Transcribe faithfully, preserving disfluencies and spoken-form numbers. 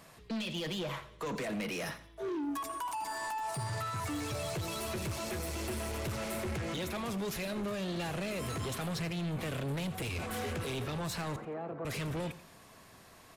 Mediodía. COPE Almería. Ya estamos buceando en la red, ya estamos en internet y vamos a ojear, por ejemplo,